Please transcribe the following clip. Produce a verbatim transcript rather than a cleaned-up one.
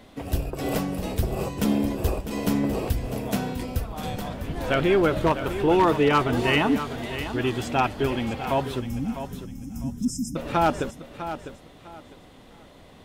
So here we've got the floor of the oven down, ready to start building the cobs. This is the part that